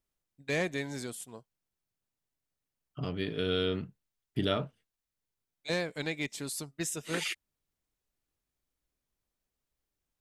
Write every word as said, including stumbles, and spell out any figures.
D. Deniz yosunu. Abi e, pilav. E. Öne geçiyorsun. Bir sıfır.